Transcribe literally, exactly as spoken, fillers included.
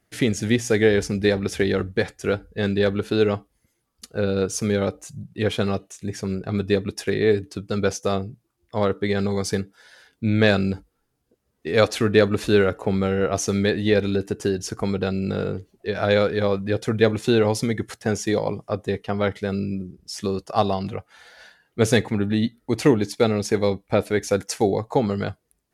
Det finns vissa grejer som Diablo tre gör bättre än Diablo fyra. Uh, som gör att jag känner att liksom, ja, men Diablo tre är typ den bästa A R P G någonsin. Men jag tror Diablo fyra kommer, alltså med, ge det lite tid så kommer den, uh, ja, jag, jag, jag tror Diablo fyra har så mycket potential att det kan verkligen slå ut alla andra. Men sen kommer det bli otroligt spännande att se vad Path of Exile två kommer med.